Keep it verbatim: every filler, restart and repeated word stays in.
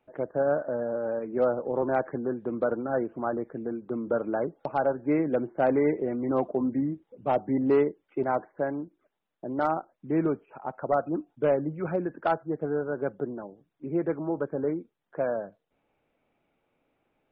ከተ የኦሮሚያ ክልል ድንበርና የሶማሌ ክልል ድንበር ላይ ሐረርጌ ለምሳሌ ሚኖ ቁምቢ ባቢሌ ጪናክሰን እና ሌሎች አካባቢም በልዩ ኃይል ጥቃት እየተደረገብን ነው ይሄ ደግሞ በተለይ ከ